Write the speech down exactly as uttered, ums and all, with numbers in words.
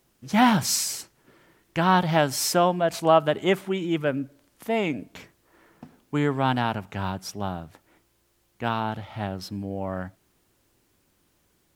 Yes, God has so much love that if we even think we run out of God's love, God has more